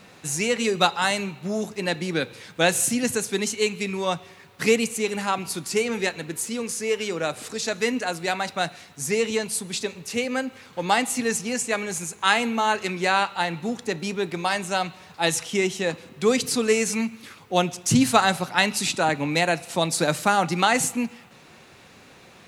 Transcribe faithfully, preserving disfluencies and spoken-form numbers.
Serie über ein Buch in der Bibel. Weil das Ziel ist, dass wir nicht irgendwie nur Predigtserien haben zu Themen. Wir hatten eine Beziehungsserie oder Frischer Wind. Also wir haben manchmal Serien zu bestimmten Themen. Und mein Ziel ist, jedes Jahr mindestens einmal im Jahr ein Buch der Bibel gemeinsam als Kirche durchzulesen und tiefer einfach einzusteigen, um mehr davon zu erfahren. Und die meisten